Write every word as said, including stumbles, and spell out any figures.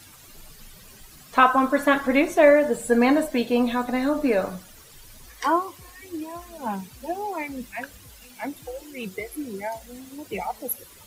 Top one percent producer, this is Amanda speaking. How can I help you? Oh, yeah. No, I'm, I'm, I'm totally busy. Yeah, I'm at the office with you.